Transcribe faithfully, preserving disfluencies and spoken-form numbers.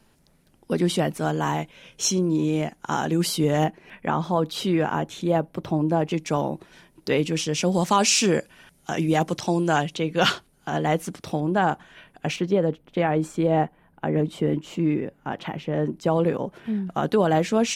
我就选择来悉尼啊、呃、留学，然后去啊体验不同的这种对就是生活方式，呃语言不通的这个呃来自不同的呃世界的这样一些啊、呃、人群去啊、呃、产生交流。嗯，呃对我来说是